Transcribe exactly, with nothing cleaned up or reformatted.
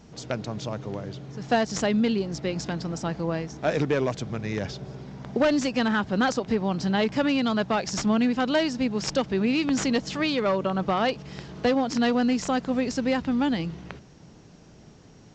spent on cycleways. So fair to say millions being spent on the cycleways? Uh, it'll be a lot of money, yes. When is it going to happen? That's what people want to know. Coming in on their bikes this morning, we've had loads of people stopping. We've even seen a three-year-old on a bike. They want to know when these cycle routes will be up and running.